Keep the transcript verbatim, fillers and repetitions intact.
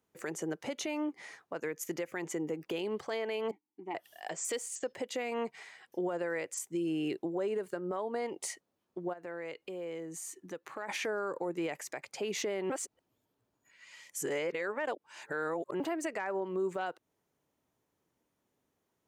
difference in the pitching, whether it's the difference in the game planning that assists the pitching, whether it's the weight of the moment, whether it is the pressure or the expectation. Sometimes a guy will move up